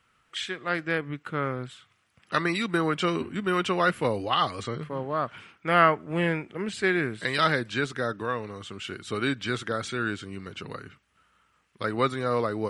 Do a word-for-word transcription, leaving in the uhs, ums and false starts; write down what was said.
shit like that because I mean you've been with your you've been with your wife for a while, son. For a while. Now when let me say this. And y'all had just got grown on some shit. So they just got serious and you met your wife. Like wasn't y'all like what,